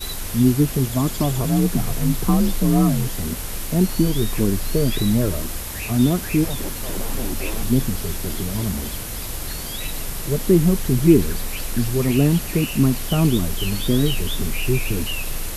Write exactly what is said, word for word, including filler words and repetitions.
Musicians Václav Havel and Tom Sorensen and field recorder Sarah Pinheiro are not here to tell magnificence of the animals. What they hope to hear is what a landscape might sound like in the very distant future.